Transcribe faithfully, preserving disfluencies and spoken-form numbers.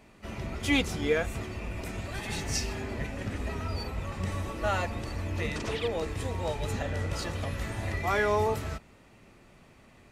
具体，具体，那得都跟我住过，我才能知道。哎呦。